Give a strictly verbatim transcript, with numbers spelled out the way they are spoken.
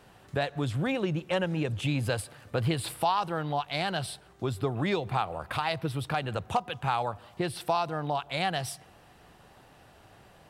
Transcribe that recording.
that was really the enemy of Jesus, but his father-in-law Annas was the real power. Caiaphas was kind of the puppet power. His father-in-law Annas